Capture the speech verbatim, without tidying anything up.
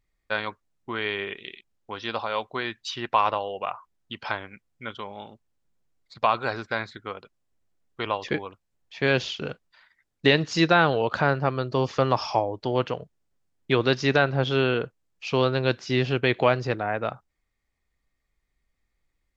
但要贵，我记得好像要贵七八刀吧，一盘那种十八个还是三十个的，贵老确多了。确实，连鸡蛋我看他们都分了好多种，有的鸡蛋它是说那个鸡是被关起来的，